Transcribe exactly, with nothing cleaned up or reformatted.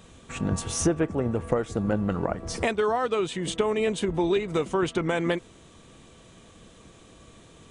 And specifically the First Amendment rights. And there are those Houstonians who believe the First Amendment